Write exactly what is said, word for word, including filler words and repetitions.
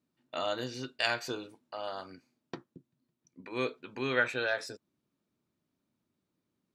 Uh, this acts as um, blue, the blue Russia acts as